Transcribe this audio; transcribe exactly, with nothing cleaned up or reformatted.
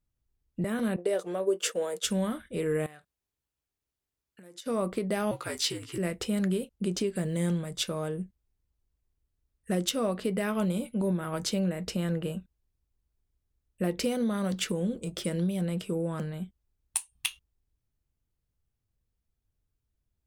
Dano adek ma gucung acunga i rek laco ki dako kacel ki latingi gitye ka nen macol laco ki dakoni gumako cing latingi latin man ocung i kin mine ki wone.